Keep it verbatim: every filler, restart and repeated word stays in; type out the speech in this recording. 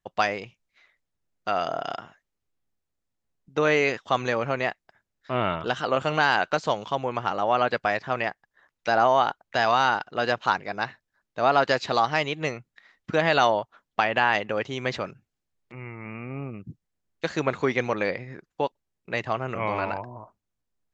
ออกไปเอ่อด้วยความเร็วเท่าเนี้ยอ่แล้วารถข้างหน้าก็ส่งข้อมูลมาหาเราว่าเราจะไปเท่าเนี้ยแต่แล้วอ่ะแต่ว่าเราจะผ่านกันนะแต่ว่าเราจะชะลอให้นิดนึงเพื่อให้เราไปได้โดยที่ไม่ชนอืมก็คือมันคุยกันหมดเลยพวกในท้องถนอ๋อนตรงนั้นอ่ะ